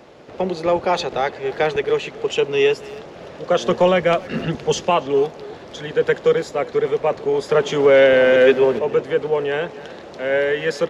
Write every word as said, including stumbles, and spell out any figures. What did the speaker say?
Pomóc dla Łukasza, tak? Każdy grosik potrzebny jest. Łukasz to kolega po szpadlu, czyli detektorysta, który w wypadku stracił obydwie dłonie. Obydwie dłonie. Jest